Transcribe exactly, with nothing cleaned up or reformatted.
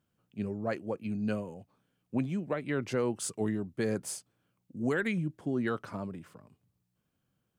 you know, write what you know. When you write your jokes or your bits, where do you pull your comedy from?